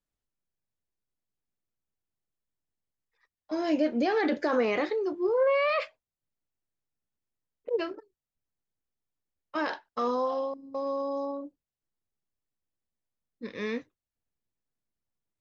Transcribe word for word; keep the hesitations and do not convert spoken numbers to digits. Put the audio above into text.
Oh my God, dia ngadep kamera kan nggak boleh. Nggak boleh. Ah, oh. Mm-mm.